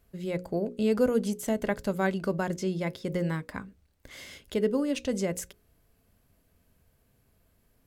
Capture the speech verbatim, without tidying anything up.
wieku jego rodzice traktowali go bardziej jak jedynaka. Kiedy był jeszcze dzieckiem,